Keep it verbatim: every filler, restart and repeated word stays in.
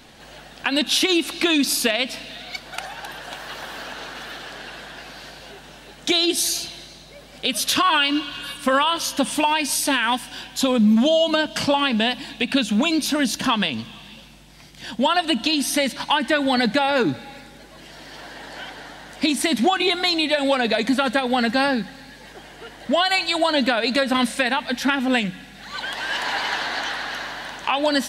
And the chief goose said, geese, it's time for us to fly south to a warmer climate because winter is coming. One of the geese says, I don't want to go. He said, what do you mean you don't want to go? Because I don't want to go. Why don't you want to go? He goes, I'm fed up of traveling. I want to